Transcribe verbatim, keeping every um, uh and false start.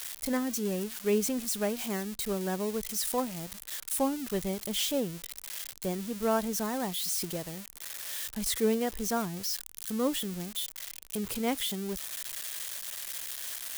Thénardier, raising his right hand to a level with his forehead, formed with it a shade. Then he brought his eyelashes together by screwing up his eyes, a motion which, in connection with